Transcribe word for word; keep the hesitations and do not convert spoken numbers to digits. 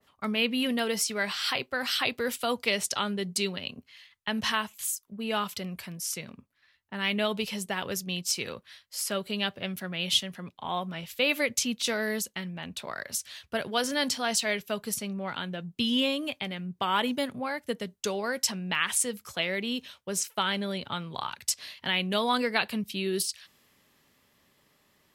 Or maybe you notice you are hyper, hyper focused on the doing. Empaths, we often consume. And I know because that was me too, soaking up information from all my favorite teachers and mentors. But it wasn't until I started focusing more on the being and embodiment work that the door to massive clarity was finally unlocked. And I no longer got confused